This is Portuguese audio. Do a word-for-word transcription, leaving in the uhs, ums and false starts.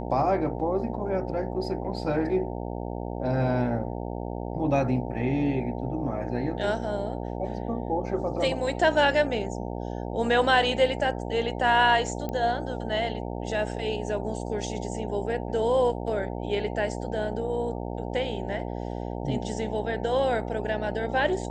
paga, pode correr atrás que você consegue é, mudar de emprego e tudo mais. Aí eu tenho Aham. proposta para Tem trabalhar. muita vaga mesmo. O meu marido, ele tá, ele tá estudando, né? Ele já fez alguns cursos de desenvolvedor e ele tá estudando o T I, né? Tem desenvolvedor, programador, vários